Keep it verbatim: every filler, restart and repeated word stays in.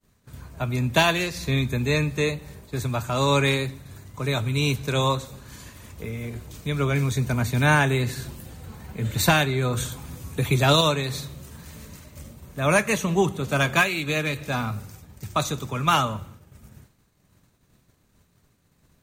ambientales, señor Intendente, señores embajadores, colegas ministros, eh, miembros de organismos internacionales, empresarios, legisladores. La verdad que es un gusto estar acá y ver este espacio autocolmado.